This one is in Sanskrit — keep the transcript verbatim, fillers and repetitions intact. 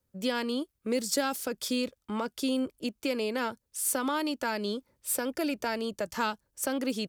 पद्यानि मिर्ज़ा फ़खीर् मकीन् इत्यनेन समानीतानि, सङ्कलितानि तथा सङ्गृहीतानि।